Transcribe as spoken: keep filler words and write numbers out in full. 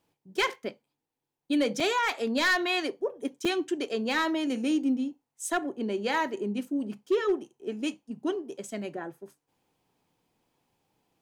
Gerte ina jeyaa e nyaameele ɓurɗe teeŋtude e nyaameele leydi ndi sabu ina yaada e ndefuuji keewɗi e leƴƴi gonɗi e Sénégal fof.